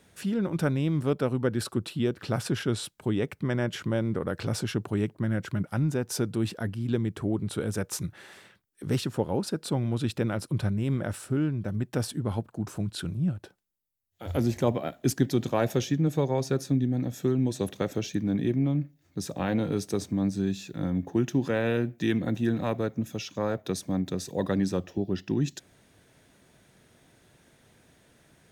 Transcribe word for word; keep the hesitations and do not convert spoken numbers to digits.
Vielen Unternehmen wird darüber diskutiert, klassisches Projektmanagement oder klassische Projektmanagement-Ansätze durch agile Methoden zu ersetzen. Welche Voraussetzungen muss ich denn als Unternehmen erfüllen, damit das überhaupt gut funktioniert? Also ich glaube, es gibt so drei verschiedene Voraussetzungen, die man erfüllen muss auf drei verschiedenen Ebenen. Das eine ist, dass man sich ähm, kulturell dem agilen Arbeiten verschreibt, dass man das organisatorisch durch